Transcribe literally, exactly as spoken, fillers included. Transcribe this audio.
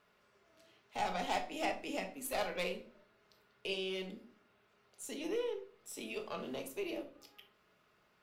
Have a happy, happy, happy Saturday. And see you then. See you on the next video.